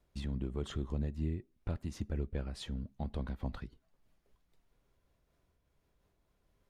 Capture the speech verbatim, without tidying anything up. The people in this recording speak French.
La division de Volksgrenadiers participe à l'opération en tant qu'infanterie.